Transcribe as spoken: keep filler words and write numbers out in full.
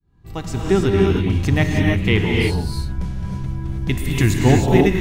Flexibility when connecting with cables. It features gold-plated